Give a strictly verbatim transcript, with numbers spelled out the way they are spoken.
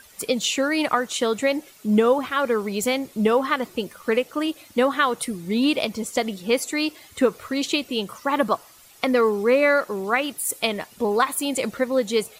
to ensuring our children know how to reason, know how to think critically, know how to read and to study history, to appreciate the incredible and the rare rights and blessings and privileges